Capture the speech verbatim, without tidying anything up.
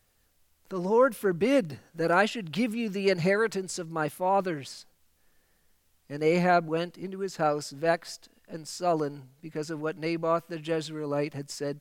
The Lord forbid that I should give you the inheritance of my fathers." And Ahab went into his house vexed and sullen because of what Naboth the Jezreelite had said